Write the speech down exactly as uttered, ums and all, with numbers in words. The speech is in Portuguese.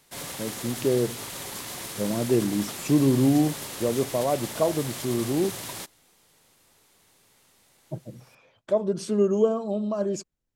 Assim que é, é uma delícia. Sururu, já ouviu falar de calda de sururu? Calda de sururu é um marisco